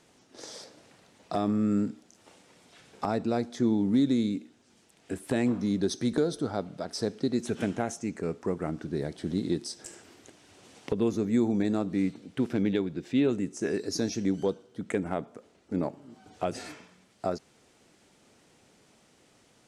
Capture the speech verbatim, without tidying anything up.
Um, I'd like to really thank the, the speakers to have accepted. It's a fantastic uh, program today, actually. It's, for those of you who may not be too familiar with the field, it's uh, essentially what you can have, you know, as, as